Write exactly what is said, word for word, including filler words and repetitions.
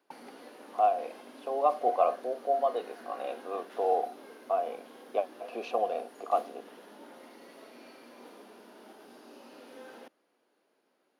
はい、小学校から高校までですかね、ずっと、はい、野球少年って感じです。